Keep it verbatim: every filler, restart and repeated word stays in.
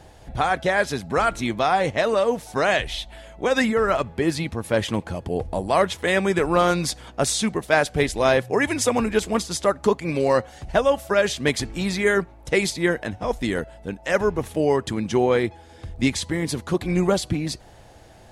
Podcast is brought to you by HelloFresh. Whether you're a busy professional couple, a large family that runs a super fast-paced life, or even someone who just wants to start cooking more, HelloFresh makes it easier, tastier, and healthier than ever before to enjoy the experience of cooking new recipes.